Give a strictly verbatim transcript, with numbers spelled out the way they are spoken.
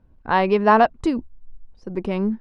"I give that up too," said the king.